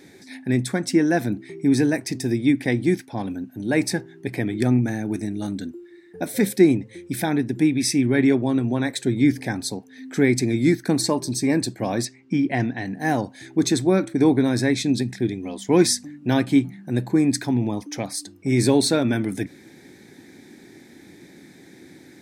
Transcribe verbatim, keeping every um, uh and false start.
And in twenty eleven he was elected to the U K Youth Parliament and later became a young mayor within London. At fifteen, he founded the B B C Radio one and one Extra Youth Council, creating a youth consultancy enterprise, E M N L, which has worked with organisations including Rolls-Royce, Nike and the Queen's Commonwealth Trust. He is also a member of the